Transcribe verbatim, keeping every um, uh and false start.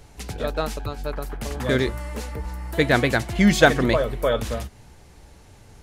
Ja, dansa, dansa, dansa. Beauty. Big down, big down. Huge down from me.